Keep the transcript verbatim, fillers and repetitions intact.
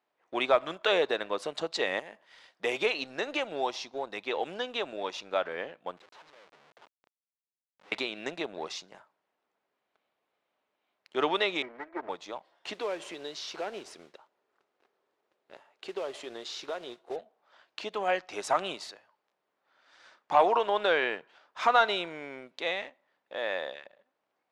우리가 눈 떠야 되는 것은 첫째, 내게 있는 게 무엇이고 내게 없는 게 무엇인가를 먼저 찾아야 됩니다. 내게 있는 게 무엇이냐? 여러분에게 있는 게 뭐죠? 기도할 수 있는 시간이 있습니다. 네, 기도할 수 있는 시간이 있고 기도할 대상이 있어요. 바울은 오늘 하나님께 에,